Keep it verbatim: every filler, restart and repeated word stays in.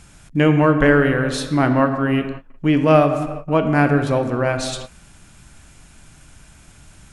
No more barriers, my Marguerite. We love, what matters all the rest?